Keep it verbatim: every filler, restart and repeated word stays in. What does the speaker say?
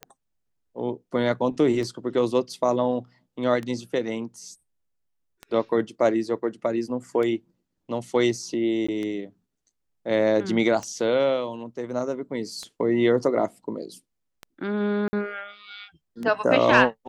põe a conta o risco, porque os outros falam em ordens diferentes do Acordo de Paris, e o Acordo de Paris não foi, não foi esse é, hum. de migração, não teve nada a ver com isso, foi ortográfico mesmo. Hum, então, então vou fechar.